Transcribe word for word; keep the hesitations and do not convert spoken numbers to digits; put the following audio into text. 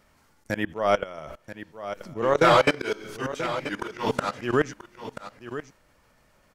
And he brought, uh, and he brought, what are they? The Italian, the, the, original, the original, the original, the original.